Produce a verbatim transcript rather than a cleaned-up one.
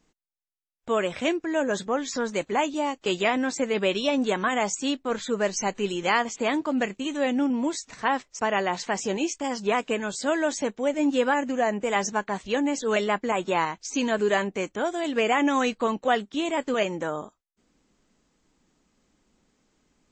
Por ejemplo, los bolsos de playa, que ya no se deberían llamar así por su versatilidad, se han convertido en un must-have para las fashionistas, ya que no solo se pueden llevar durante las vacaciones o en la playa, sino durante todo el verano y con cualquier atuendo.